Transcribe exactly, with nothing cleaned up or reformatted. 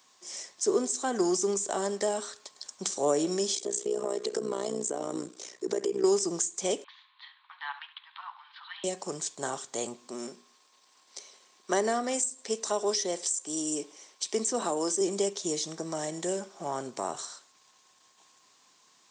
zu unserer Losungsandacht und freue mich, dass wir heute gemeinsam über den Losungstext und damit über unsere Herkunft nachdenken. Mein Name ist Petra Roschewski. Ich bin zu Hause in der Kirchengemeinde Hornbach.